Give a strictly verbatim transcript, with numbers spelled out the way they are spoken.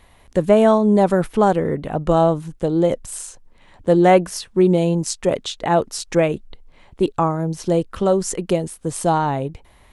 The veil never fluttered above the lips. The legs remained stretched out straight. The arms lay close against the side.